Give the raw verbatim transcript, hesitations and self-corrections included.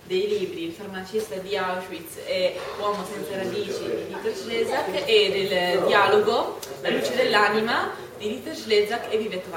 dei libri, Il farmacista di Auschwitz e Uomo senza radici di Dieter Schlezak, e del dialogo La luce dell'anima di Dieter Schlezak e Vivek